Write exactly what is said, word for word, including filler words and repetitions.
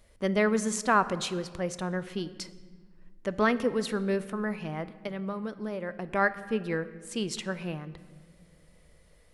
Then there was a stop and she was placed on her feet. The blanket was removed from her head, and a moment later a dark figure seized her hand.